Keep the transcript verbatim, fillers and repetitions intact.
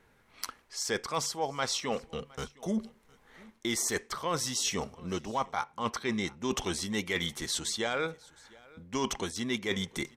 Ces transformations ont un coût et cette transition ne doit pas entraîner d'autres inégalités sociales, d'autres inégalités